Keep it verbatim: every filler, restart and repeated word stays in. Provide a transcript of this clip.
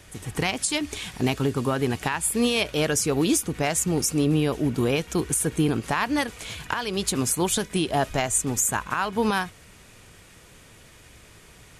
treće, a nekoliko godina kasnije Eros je ovu istu pesmu snimio u duetu sa Tinom Turner, ali mi ćemo slušati pesmu sa albuma